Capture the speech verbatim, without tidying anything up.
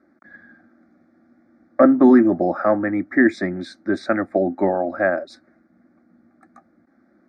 Unbelievable how many piercings this centerfold girl has.